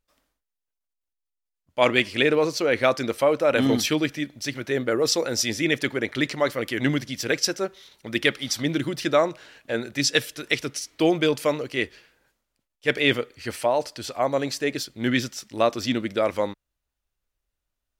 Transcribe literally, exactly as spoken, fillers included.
Een paar weken geleden was het zo. Hij gaat in de fout daar. Hij mm. verontschuldigt zich meteen bij Russell. En sindsdien heeft hij ook weer een klik gemaakt van oké, okay, nu moet ik iets rechtzetten. Want ik heb iets minder goed gedaan. En het is echt het toonbeeld van oké, okay, ik heb even gefaald, tussen aanhalingstekens. Nu is het laten zien hoe ik daarvan